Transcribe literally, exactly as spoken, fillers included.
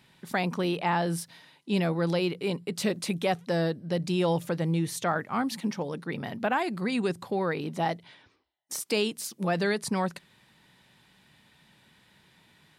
frankly, as you know, relate in, to to get the the deal for the New START arms control agreement. But I agree with Cory that states, whether it's North